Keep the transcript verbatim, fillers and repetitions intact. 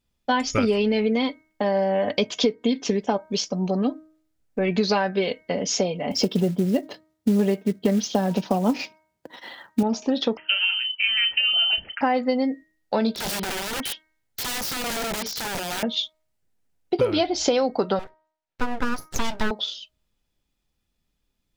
Ben işte Süper. yayın evine e, etiketleyip tweet atmıştım bunu. Böyle güzel bir e, şeyle, şekilde dizip retweetlemişlerdi falan. Monster'ı çok... Kaizen'in on iki bölümü var. Chainsaw Man'ın beş sonu var. Bir de bir Evet. ara şey okudum. Dogs